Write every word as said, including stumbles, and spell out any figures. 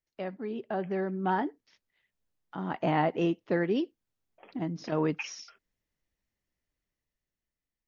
every other month uh, at eight thirty. And so it's